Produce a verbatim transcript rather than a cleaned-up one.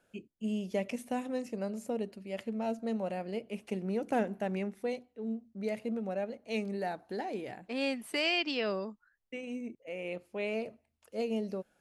Y, y ya que estabas mencionando sobre tu viaje más memorable, es que el mío tam- también fue un viaje memorable en la playa. ¿En serio? Sí, eh, fue en el dos.